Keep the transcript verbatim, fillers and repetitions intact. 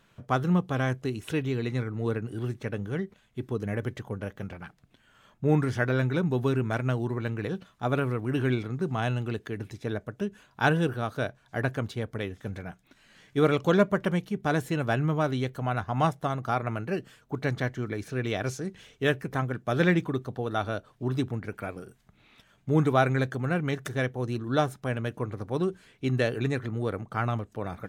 பதும பராத்து இஸ்ரேலிய இளைஞர்கள் மூவரின் இறுதிச் சடங்குகள் இப்போது நடைபெற்றுக் கொண்டிருக்கின்றன. மூன்று சடலங்களும் வெவ்வேறு மரண ஊர்வலங்களில் அவரவர் வீடுகளிலிருந்து மாநிலங்களுக்கு எடுத்துச் செல்லப்பட்டு அருகருகாக அடக்கம் செய்யப்பட இருக்கின்றன. இவர்கள் கொல்லப்பட்டமைக்கு பலஸ்தீன வன்மவாத இயக்கமான ஹமாஸ் தான் காரணம் என்று குற்றஞ்சாட்டியுள்ள இஸ்ரேலிய அரசு இதற்கு தாங்கள் பதிலடி கொடுக்கப் போவதாக உறுதி பூண்டிருக்கிறது. மூன்று வாரங்களுக்கு முன்னர் மேற்கு கரை பகுதியில் உல்லாச பயணம் மேற்கொண்டது போது இந்த இளைஞர்கள் மூவரும் காணாமற் போனார்கள்.